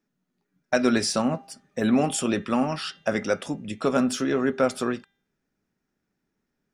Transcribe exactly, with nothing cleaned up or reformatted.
Adolescente, elle monte sur les planches avec la troupe du Coventry Repertory.